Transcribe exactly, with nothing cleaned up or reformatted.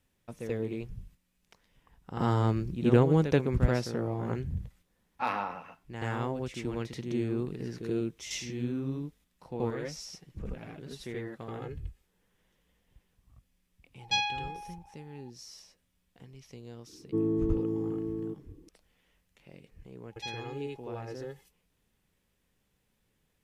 thirty. Um, you don't want the compressor on. Ah. Now what you want to do is go to chorus and put atmospheric on. And I don't think there is anything else that you put on. No. Okay, now you want to turn on the equalizer.